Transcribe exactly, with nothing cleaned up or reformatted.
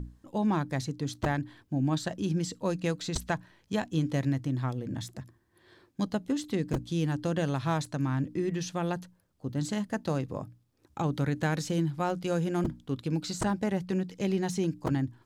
omaa käsitystään muun muassa ihmisoikeuksista ja internetin hallinnasta. Mutta pystyykö Kiina todella haastamaan Yhdysvallat, kuten se ehkä toivoo? Autoritaarisiin valtioihin on tutkimuksissaan perehtynyt Elina Sinkkonen